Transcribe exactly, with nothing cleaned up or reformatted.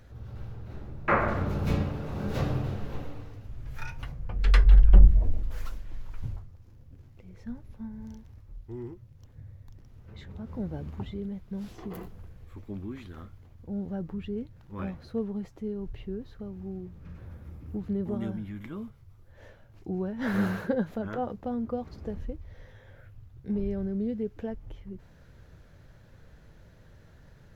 Les enfants. Mmh. Je crois qu'on va bouger maintenant. Si vous... Faut qu'on bouge là. On va bouger. Ouais. Alors, soit vous restez au pieu, soit vous, vous venez voir. On est au milieu de l'eau ? Ouais. Enfin, hein pas, pas encore tout à fait. Mais on est au milieu des plaques.